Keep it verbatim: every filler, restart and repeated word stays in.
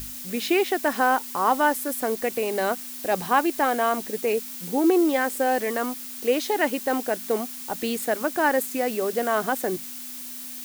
विशेषतः आवाससङ्कटेन प्रभावितानां कृते भूमिन्यास ऋणं क्लेशरहितं कर्तुम् अपि सर्वकारस्य योजनाः सन्ति।